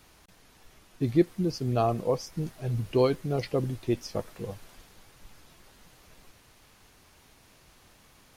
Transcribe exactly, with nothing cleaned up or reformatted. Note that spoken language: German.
Ägypten ist im Nahen Osten ein bedeutender Stabilitätsfaktor.